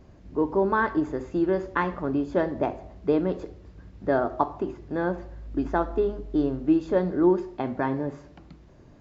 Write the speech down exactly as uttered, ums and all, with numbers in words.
glaucoma is a serious eye condition that damages the optic nerve resulting in vision loss and blindness